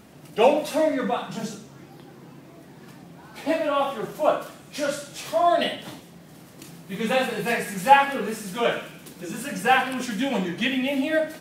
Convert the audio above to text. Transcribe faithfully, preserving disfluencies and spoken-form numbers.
Don't turn your body. Just pivot off your foot. Just turn it. Because that's, that's exactly, this is good. Because this is exactly what you're doing. You're getting in here.